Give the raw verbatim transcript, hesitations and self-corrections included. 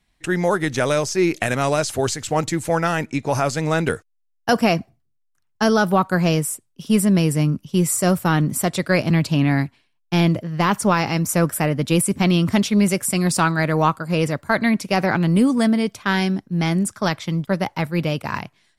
Mortgage, L L C, N M L S four six one two four nine, Equal Housing Lender. Okay. I love Walker Hayes. He's amazing. He's so fun, such a great entertainer. And that's why I'm so excited that JCPenney and country music singer-songwriter Walker Hayes are partnering together on a new limited time men's collection for the everyday guy.